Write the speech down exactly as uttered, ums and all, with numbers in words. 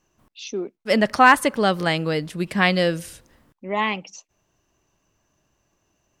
Should. In the classic love language, we kind of... Ranked.